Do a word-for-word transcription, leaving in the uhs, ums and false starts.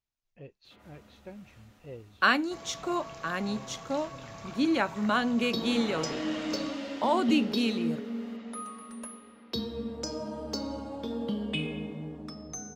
its extension is Aničko, Aničko, giljav mange giljon. Odi gilir.